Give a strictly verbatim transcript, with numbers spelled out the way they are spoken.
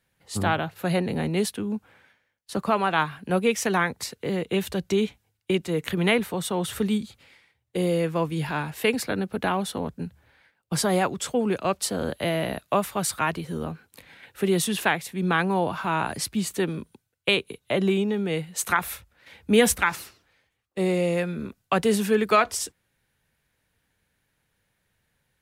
starter mm. forhandlinger i næste uge. Så kommer der nok ikke så langt øh, efter det et øh, kriminalforsorgsforlig, øh, hvor vi har fængslerne på dagsordenen. Og så er jeg utrolig optaget af ofres rettigheder. Fordi jeg synes faktisk, at vi i mange år har spist dem af alene med straf. Mere straf. Øhm, og det er selvfølgelig godt.